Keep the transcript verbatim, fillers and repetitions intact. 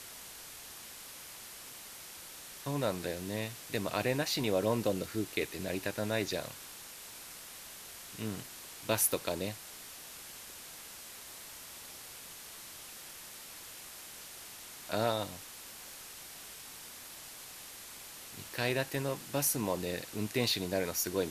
そうなんだよね。でもあれなしにはロンドンの風景って成り立たないじゃん。うん。バスとかね。ああ、にかい建てのバスもね、運転手になるのすごい